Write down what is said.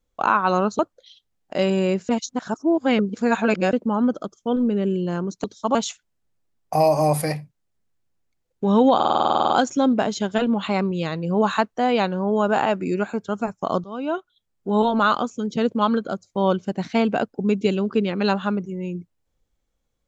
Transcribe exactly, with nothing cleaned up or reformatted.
وقع على راسه. آه، في عشرين خافوا غامض فرحوا لجارة معاملة أطفال من المستضعفة، اه اه فاهم. وهو اصلا بقى شغال محامي. يعني هو حتى يعني هو بقى بيروح يترافع في قضايا وهو معاه اصلا شهادة معاملة اطفال. فتخيل بقى الكوميديا اللي ممكن يعملها محمد هنيدي.